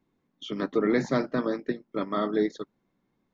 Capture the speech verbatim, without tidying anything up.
Su naturaleza altamente inflamable hizo